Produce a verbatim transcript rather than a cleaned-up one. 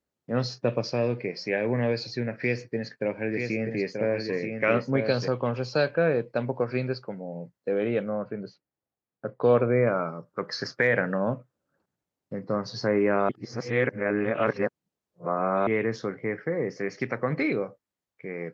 ¿Ya no se te ha pasado que si alguna vez has sido una fiesta, tienes que trabajar el día siguiente y estás eh, can- muy cansado con resaca, eh, tampoco rindes como debería, ¿no? Rindes acorde a lo que se espera, ¿no? Entonces ahí ya quizás ser real, va, quieres o el jefe se desquita contigo, que